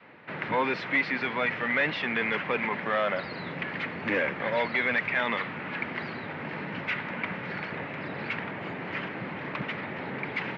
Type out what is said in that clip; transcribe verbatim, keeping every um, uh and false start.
All the species of life are mentioned in the Padma Purana. Yeah. Are all given account of.